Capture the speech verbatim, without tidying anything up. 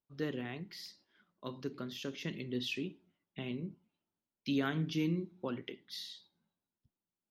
the ranks of the construction industry and Tianjin politics.